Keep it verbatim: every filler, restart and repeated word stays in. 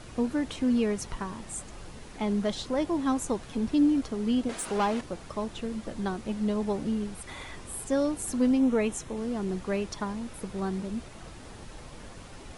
Over two years passed, and the Schlegel household continued to lead its life with cultured but not ignoble ease, still swimming gracefully on the grey tides of London.